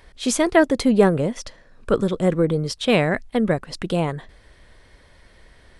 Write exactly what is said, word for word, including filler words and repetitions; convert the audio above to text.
She sent out the two youngest, put little Edward in his chair, and breakfast began.